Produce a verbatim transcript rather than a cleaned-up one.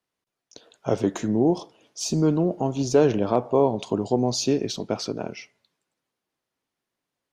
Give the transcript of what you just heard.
Avec humour, Simenon envisage les rapports entre le romancier et son personnage.